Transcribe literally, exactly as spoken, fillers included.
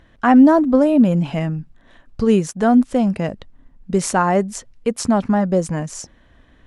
I'm not blaming him. Please don't think it. Besides, it's not my business.